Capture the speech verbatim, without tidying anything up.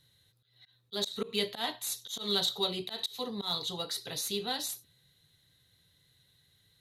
Les propietats són les qualitats formals o expressives